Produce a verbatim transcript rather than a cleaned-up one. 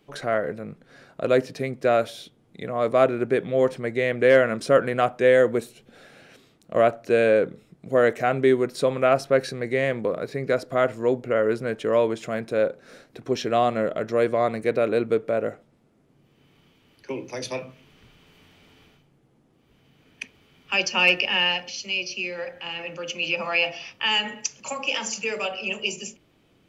works hard, and I like to think that, you know, I've added a bit more to my game there, and I'm certainly not there with, or at the, where I can be with some of the aspects of my game, but I think that's part of a rugby player, isn't it? You're always trying to, to push it on or, or drive on and get that a little bit better. Cool, thanks, man. Hi, Tig. Uh, Sinead here uh, in Virgin Media. How are you? Um, Corky asked you there about, you know, is this